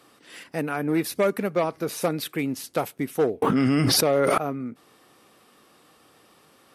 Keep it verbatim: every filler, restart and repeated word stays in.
And, and we've spoken about the sunscreen stuff before. Mm-hmm. So um,